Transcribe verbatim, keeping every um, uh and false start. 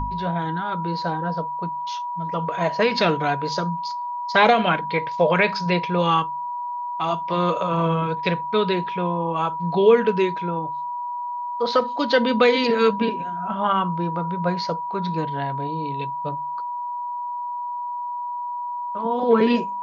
जो है ना अभी सारा सब कुछ मतलब ऐसा ही चल रहा है अभी सब। सारा मार्केट फॉरेक्स देख लो आप आप क्रिप्टो देख लो, आप गोल्ड देख लो। तो सब कुछ अभी भाई अभी, हाँ अभी अभी भाई सब कुछ गिर रहा है भाई लगभग। तो वही